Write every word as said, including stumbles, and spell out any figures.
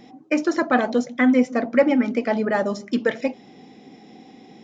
Estos aparatos han de estar previamente calibrados y perfectamente